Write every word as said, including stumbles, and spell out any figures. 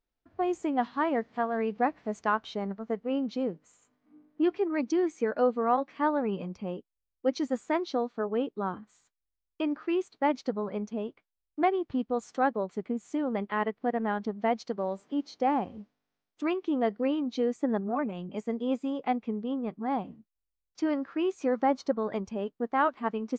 replacing a higher calorie breakfast option with a green juice. You can reduce your overall calorie intake, which is essential for weight loss. Increased vegetable intake. Many people struggle to consume an adequate amount of vegetables each day. Drinking a green juice in the morning is an easy and convenient way to increase your vegetable intake without having to